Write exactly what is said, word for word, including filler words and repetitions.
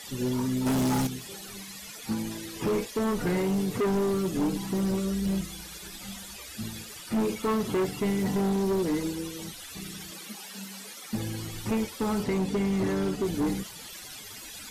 People bring to the people pushing away. Keep on thinking of the wish.